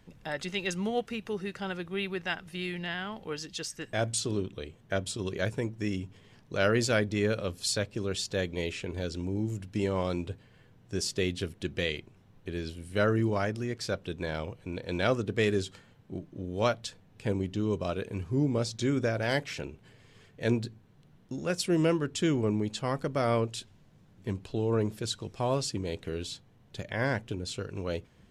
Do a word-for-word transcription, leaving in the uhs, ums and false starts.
Uh, do you think there's more people who kind of agree with that view now, or is it just that... Absolutely, absolutely. I think the Larry's idea of secular stagnation has moved beyond the stage of debate. It is very widely accepted now, and, and now the debate is what can we do about it and who must do that action. And let's remember, too, when we talk about imploring fiscal policymakers to act in a certain way,